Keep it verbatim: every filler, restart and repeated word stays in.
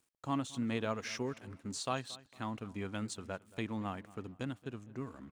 Coniston made out a short and concise account of the events of that fatal night for the benefit of Durham.